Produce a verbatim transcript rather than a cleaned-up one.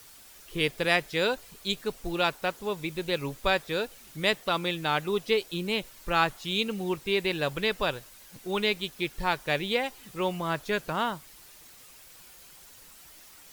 खेतरै च इक पुरातत्वविद दे रूपै च, में तमिलनाडु च इ'नें प्राचीन मूर्तियें दे लब्भने पर उ'नें गी कट्ठा करियै रोमांचत आं।